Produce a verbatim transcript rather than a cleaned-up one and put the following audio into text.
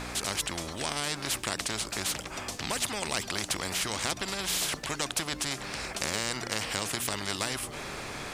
as to why this practice is much more likely to ensure happiness, productivity, and a healthy family life